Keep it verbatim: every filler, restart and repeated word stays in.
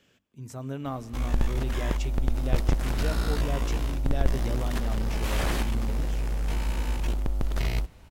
insanların ağzından böyle gerçek bilgiler çıkınca o gerçek bilgiler de yalan yanlış olarak bilinir.